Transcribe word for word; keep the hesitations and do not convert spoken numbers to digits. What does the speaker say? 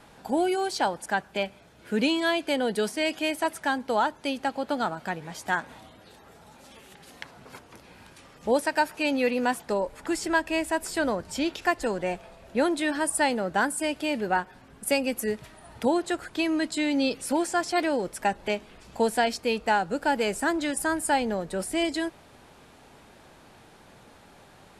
公用車を使って不倫相手の女性警察官と会っていたことが分かりました。大阪府警によりますと、福島警察署の地域課長でよんじゅうはっさいの男性警部は先月、当直勤務中に捜査車両を使って交際していた部下でさんじゅうさんさいの女性巡